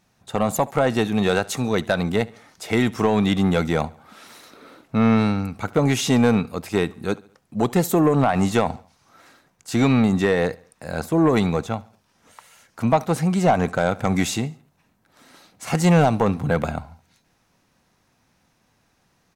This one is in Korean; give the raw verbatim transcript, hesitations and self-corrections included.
저런 서프라이즈 해주는 여자친구가 있다는 게 제일 부러운 일인 역이요. 음, 박병규 씨는 어떻게, 여, 모태솔로는 아니죠? 지금 이제 솔로인 거죠? 금방 또 생기지 않을까요, 병규 씨? 사진을 한번 보내봐요.